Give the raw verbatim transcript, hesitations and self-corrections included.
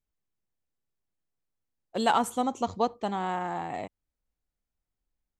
لا اصلا انا اتلخبطت انا.